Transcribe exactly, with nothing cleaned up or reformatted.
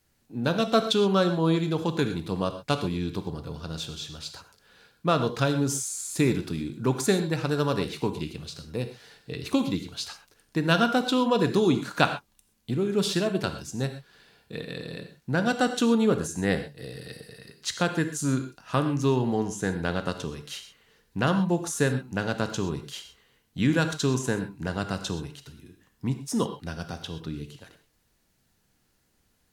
永田町が最寄りのホテルに泊まったというところまでお話をしました。まあ、あのタイムセールというろくせんえんで羽田まで飛行機で行けましたんで、えー、飛行機で行きました。で、永田町までどう行くかいろいろ調べたんですね。えー、永田町にはですね、えー、地下鉄半蔵門線永田町駅、南北線永田町駅、有楽町線永田町駅というみっつの永田町という駅があります。